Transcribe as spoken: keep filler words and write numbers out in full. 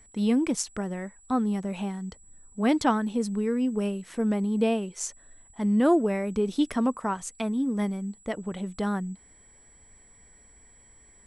The youngest brother, on the other hand, went on his weary way for many days, and nowhere did he come across any linen that would have done.